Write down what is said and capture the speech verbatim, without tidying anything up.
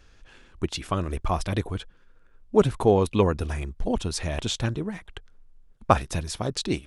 which he finally passed adequate, would have caused Laura Delane Porter's hair to stand erect. But it satisfied Steve.